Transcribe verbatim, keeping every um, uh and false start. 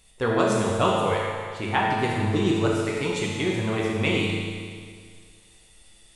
There was no help for it. She had to give him leave lest the king should hear the noise he made.